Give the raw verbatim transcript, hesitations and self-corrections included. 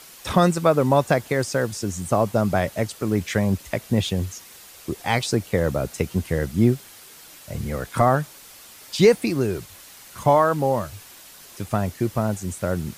tons of other multi-care services. It's all done by expertly trained technicians who actually care about taking care of you and your car. Jiffy Lube, car more. To find coupons and start an